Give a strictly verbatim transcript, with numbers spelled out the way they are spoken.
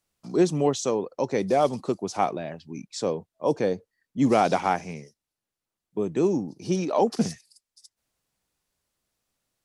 it's more so, okay, Dalvin Cook was hot last week. So, okay, you ride the hot hand. But, dude, he open.